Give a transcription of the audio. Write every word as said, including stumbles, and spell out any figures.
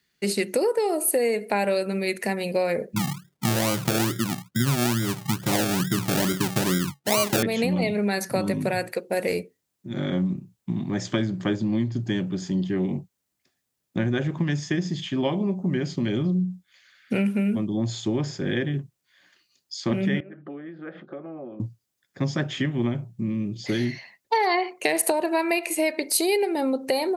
Assistir tudo ou você parou no meio do caminho igual eu? Não, eu parei em qual temporada que eu parei. É, eu também nem lembro mais qual temporada que eu parei. É, mas faz, faz muito tempo, assim, que eu... Na verdade, eu comecei a assistir logo no começo mesmo, uhum. quando lançou a série. Só que uhum. aí depois vai ficando cansativo, né? Não sei... É, que a história vai meio que se repetindo, mesmo tema.